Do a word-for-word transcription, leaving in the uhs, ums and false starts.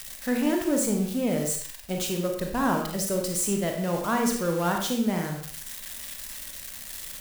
Her hand was in his, and she looked about as though to see that no eyes were watching them.